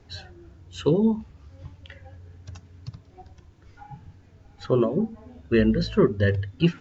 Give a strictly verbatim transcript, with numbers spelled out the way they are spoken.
So, so now we understood that if